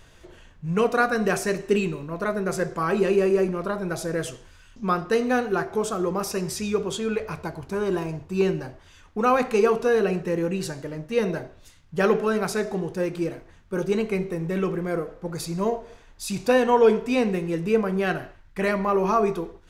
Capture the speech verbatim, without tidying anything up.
No traten de hacer trino, no traten de hacer pa' ahí, ahí, ahí, ahí, no traten de hacer eso. Mantengan las cosas lo más sencillo posible hasta que ustedes las entiendan. Una vez que ya ustedes la interiorizan, que la entiendan, ya lo pueden hacer como ustedes quieran. Pero tienen que entenderlo primero, porque si no, si ustedes no lo entienden y el día de mañana crean malos hábitos,